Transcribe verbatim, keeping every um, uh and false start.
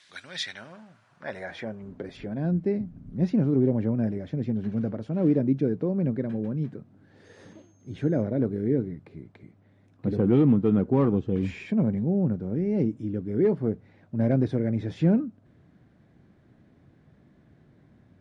Ganó ese, ¿no? Una delegación impresionante. Mirá, si nosotros hubiéramos llevado una delegación de ciento cincuenta personas, hubieran dicho de todo menos que éramos bonitos. Y yo la verdad lo que veo que... que, que, que se habló de un montón de acuerdos ahí. Yo no veo ninguno todavía, y, y lo que veo fue una gran desorganización.